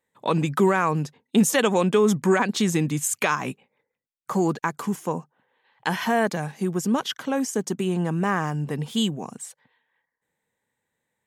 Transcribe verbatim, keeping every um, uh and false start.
on the ground instead of on those branches in the sky," called Akufo, a herder who was much closer to being a man than he was.